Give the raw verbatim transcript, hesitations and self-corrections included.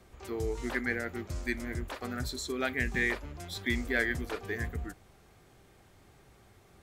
तो क्योंकि मेरा दिन में पंद्रह से सोलह घंटे स्क्रीन के आगे गुजरते हैं कंप्यूटर